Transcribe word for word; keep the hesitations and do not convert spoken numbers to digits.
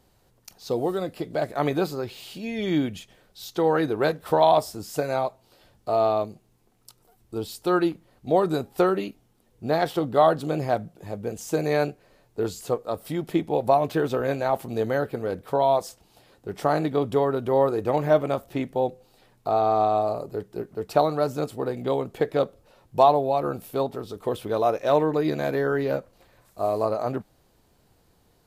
So we're going to kick back. I mean, this is a huge story. The Red Cross has sent out, um, there's thirty, more than thirty National Guardsmen have, have been sent in. There's a few people, volunteers are in now from the American Red Cross. They're trying to go door to door. They don't have enough people. Uh, they're, they're, they're telling residents where they can go and pick up bottled water and filters. Of course, we got a lot of elderly in that area, uh, a lot of under.